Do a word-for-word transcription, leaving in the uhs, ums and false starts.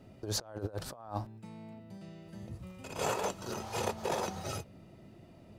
other side of that file.